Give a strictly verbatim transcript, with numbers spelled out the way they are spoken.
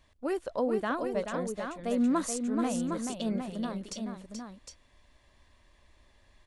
With or without With veterans, without they, veterans must they must remain in for the night.